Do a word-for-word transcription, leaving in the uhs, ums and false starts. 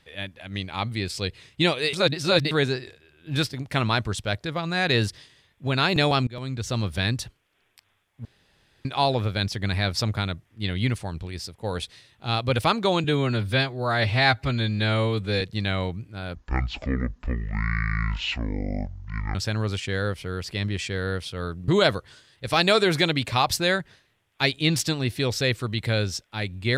And, I mean, obviously, you know, it's, it's, it's, just kind of my perspective on that is when I know I'm going to some event, and all of events are going to have some kind of, you know, uniformed police, of course. Uh, but if I'm going to an event where I happen to know that, you know, uh, Pensacola Police or, you know, Santa Rosa Sheriffs or Escambia Sheriffs or whoever, if I know there's going to be cops there, I instantly feel safer because I guarantee